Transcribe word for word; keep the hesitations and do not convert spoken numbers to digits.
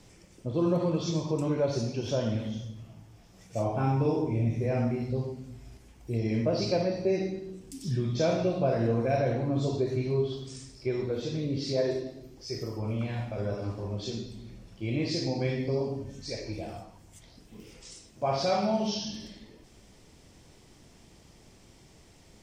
Nosotros nos conocimos con Olga hace muchos años, trabajando en este ámbito, eh, básicamente luchando para lograr algunos objetivos que Educación Inicial se proponía para la transformación que en ese momento se aspiraba. Pasamos